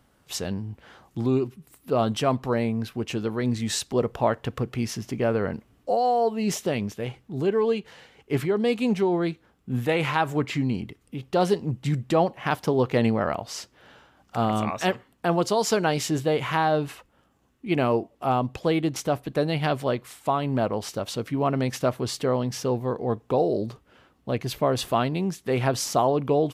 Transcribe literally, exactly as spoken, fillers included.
and loop, uh, jump rings, which are the rings you split apart to put pieces together, and all these things. They literally, if you're making jewelry, they have what you need. It doesn't, you don't have to look anywhere else. Um, That's awesome. And, and what's also nice is they have, you know, um, plated stuff, but then they have like fine metal stuff. So if you want to make stuff with sterling silver or gold, like as far as findings, they have solid gold